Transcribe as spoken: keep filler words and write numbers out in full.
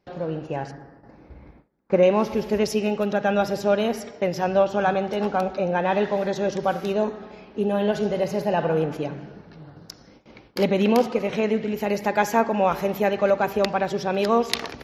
provincias. Creemos que ustedes siguen contratando asesores pensando solamente en, en ganar el Congreso de su partido y no en los intereses de la provincia. Le pedimos que deje de utilizar esta casa como agencia de colocación para sus amigos